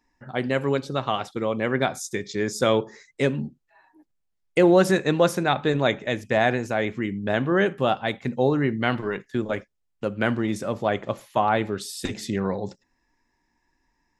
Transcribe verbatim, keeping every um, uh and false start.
I never went to the hospital, never got stitches. So it it wasn't it must have not been like as bad as I remember it, but I can only remember it through like the memories of like a five or six year old.